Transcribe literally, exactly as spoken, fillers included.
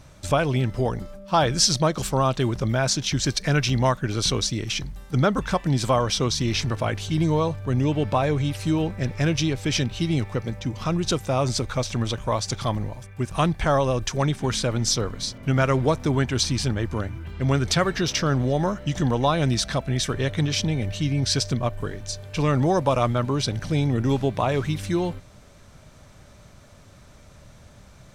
It's vitally important. Hi, this is Michael Ferrante with the Massachusetts Energy Marketers Association. The member companies of our association provide heating oil, renewable bioheat fuel, and energy-efficient heating equipment to hundreds of thousands of customers across the Commonwealth with unparalleled twenty-four seven service, no matter what the winter season may bring. And when the temperatures turn warmer, you can rely on these companies for air conditioning and heating system upgrades. To learn more about our members and clean, renewable bioheat fuel,